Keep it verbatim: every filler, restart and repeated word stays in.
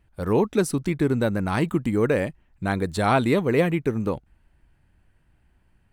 ரோட்ல சுத்திட்டு இருந்த அந்த நாய்க்குட்டியோட நாங்க ஜாலியா விளையாடிட்டு இருந்தோம்.